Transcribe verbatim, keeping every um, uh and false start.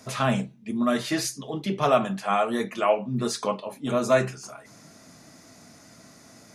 Parteien, die Monarchisten und die Parlamentarier glauben, dass Gott auf ihrer Seite sei.